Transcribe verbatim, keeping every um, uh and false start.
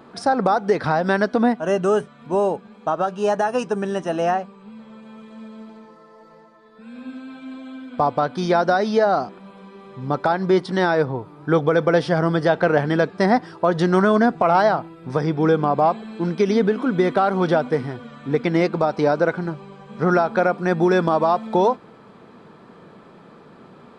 साल बाद देखा है मैंने तुम्हें। अरे दोस्त, वो पापा की याद आ गई तो मिलने चले आए। पापा की याद आई या मकान बेचने आए हो? लोग बड़े बड़े शहरों में जाकर रहने लगते हैं और जिन्होंने उन्हें पढ़ाया वही बूढ़े माँ बाप उनके लिए बिल्कुल बेकार हो जाते हैं। लेकिन एक बात याद रखना, रुलाकर अपने बूढ़े माँ बाप को